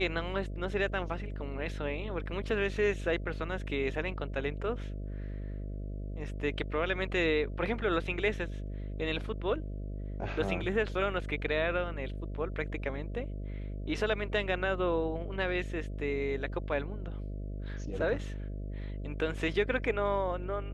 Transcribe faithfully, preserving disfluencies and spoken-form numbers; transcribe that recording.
que no, es, no sería tan fácil como eso, ¿eh? Porque muchas veces hay personas que salen con talentos, este, que probablemente, por ejemplo, los ingleses en el fútbol, Ajá. los ingleses fueron los que crearon el fútbol prácticamente y solamente han ganado una vez, este, la Copa del Mundo, Cierto. ¿sabes? Entonces yo creo que no, no